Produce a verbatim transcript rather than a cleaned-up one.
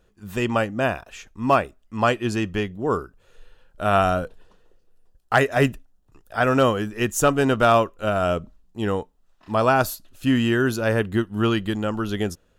they might mash. Might. Might is a big word. Uh, I, I, I don't know. It, it's something about, uh, you know, my last few years, I had good, really good numbers against